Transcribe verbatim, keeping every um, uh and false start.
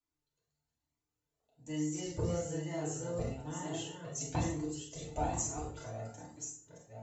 Да здесь была завязана, понимаешь? А теперь будут три пальца только это.